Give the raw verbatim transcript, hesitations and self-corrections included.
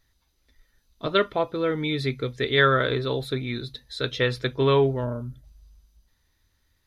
Other popular music of the era is also used, such as the glowworm.